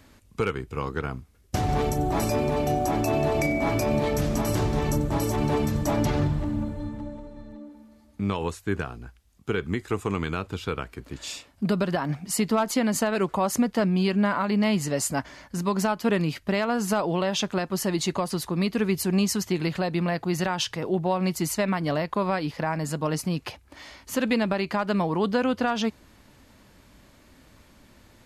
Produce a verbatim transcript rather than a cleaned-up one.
Prvi program. Novosti dana. Pred mikrofonom je Nataša Raketić. Dobar dan. Situacija na severu Kosmeta mirna, ali neizvesna. Zbog zatvorenih prelaza u Lešak, Leposavić i Kosovsku Mitrovicu nisu stigli hleb i mleko iz Raške. U bolnici sve manje lekova i hrane za bolesnike. Srbi na barikadama u Rudaru traže